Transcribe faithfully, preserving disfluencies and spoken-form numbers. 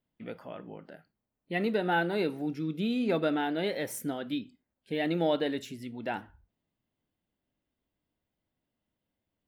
به کار برده. یعنی به معنای وجودی یا به معنای اسنادی که یعنی معادل چیزی بودن.